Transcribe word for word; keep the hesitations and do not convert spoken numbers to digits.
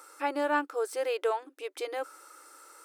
ओंखायनो रांखौ जेरै दं बिब्दिनो